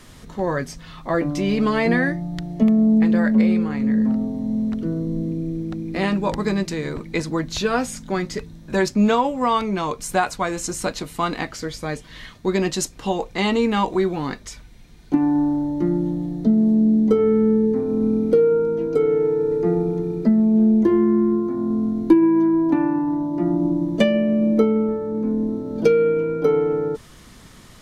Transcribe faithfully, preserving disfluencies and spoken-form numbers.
chords, our D minor and our A minor. And what we're going to do is we're just going to, there's no wrong notes, that's why this is such a fun exercise. We're going to just pull any note we want.